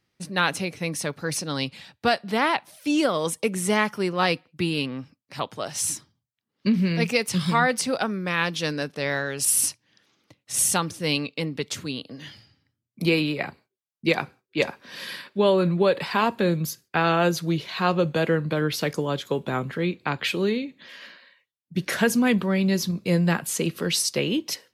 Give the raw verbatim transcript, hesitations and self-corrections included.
not take things so personally, but that feels exactly like being helpless. Mm-hmm. Like it's mm-hmm. hard to imagine that there's something in between. Yeah, yeah, yeah, yeah. Well, and what happens as we have a better and better psychological boundary, actually, because my brain is in that safer state,